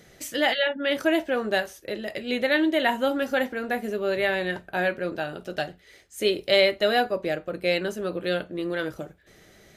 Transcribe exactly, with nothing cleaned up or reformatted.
La- las mejores preguntas, eh, la- literalmente las dos mejores preguntas que se podrían haber haber preguntado, total. Sí, eh, te voy a copiar porque no se me ocurrió ninguna mejor.